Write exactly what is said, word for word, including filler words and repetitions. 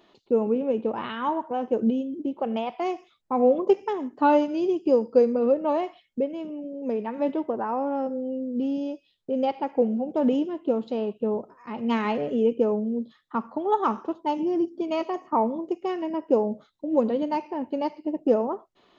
kiểu đi về kiểu áo hoặc là kiểu đi đi quần nét ấy, mà cũng thích mà thời ní thì kiểu cười mở hơi nói ấy. Bên em mấy năm về trước của tao đi đi nét ta cùng không cho đi mà kiểu sẽ kiểu ải ngại ấy. Ý là kiểu học không có học suốt ngày cứ đi trên nét ta không thích á, nên là kiểu không muốn cho trên nét trên nét cái kiểu á.